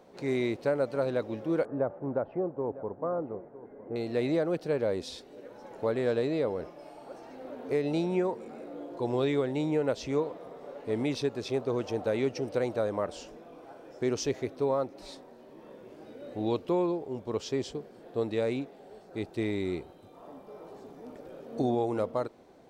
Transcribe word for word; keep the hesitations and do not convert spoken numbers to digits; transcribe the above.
que están atrás de la cultura. La Fundación Todos por Pando, eh, la idea nuestra era esa. ¿Cuál era la idea? Bueno, el niño, como digo, el niño nació en mil setecientos ochenta y ocho, un treinta de marzo, pero se gestó antes. Hubo todo un proceso donde ahí este, hubo una parte